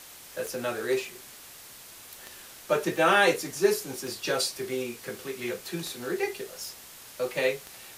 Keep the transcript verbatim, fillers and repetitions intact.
That's another issue. But to deny its existence is just to be completely obtuse and ridiculous. Okay?